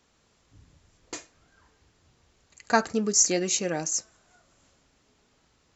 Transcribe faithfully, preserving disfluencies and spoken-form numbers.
как нибудь в следующий раз